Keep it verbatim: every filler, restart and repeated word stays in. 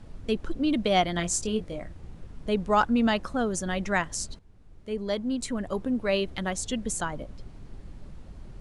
They put me to bed and I stayed there. They brought me my clothes and I dressed. They led me to an open grave and I stood beside it.